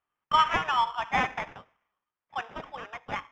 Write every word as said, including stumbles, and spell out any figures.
ก็ให้น้องเขาได้แต่คนที่คุยเมื่อกี้